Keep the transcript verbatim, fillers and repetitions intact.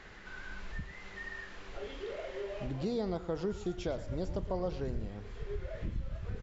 где я нахожусь сейчас местоположение